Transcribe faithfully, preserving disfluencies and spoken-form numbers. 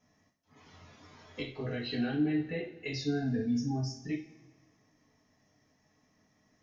Ecorregionalmente es un endemismo estricto.